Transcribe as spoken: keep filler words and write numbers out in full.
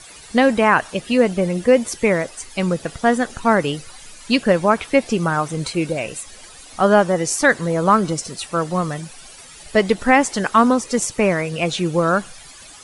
No doubt, if you had been in good spirits and with a pleasant party, you could have walked fifty miles in two days, although that is certainly a long distance for a woman. But depressed and almost despairing as you were,